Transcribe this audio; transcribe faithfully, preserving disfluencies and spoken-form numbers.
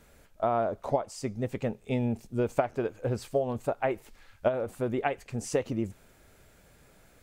uh, quite significant in the fact that it has fallen for eighth uh, for the eighth consecutive